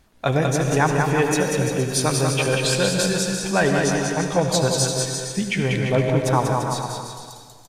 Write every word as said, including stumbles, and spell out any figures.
Events at the Amphitheatre include Sunday church services, plays and concerts featuring local talent.